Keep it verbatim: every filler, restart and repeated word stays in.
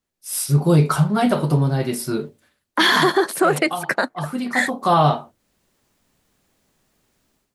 すごい考えたこともないです。あ、あ、そうえ、あ、ですか。アフリカとか、